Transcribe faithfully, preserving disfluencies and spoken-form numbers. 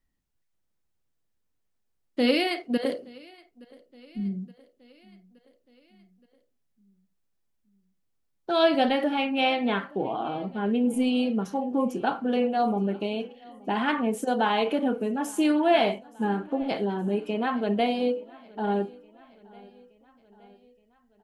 Thế đấy. Ừ. Tôi gần đây tôi hay nghe nhạc của Hòa Minzy, mà không không chỉ Bắc Bling đâu, mà mấy cái bài hát ngày xưa bà ấy kết hợp với Masew ấy, mà công nhận là mấy cái năm gần đây ờ,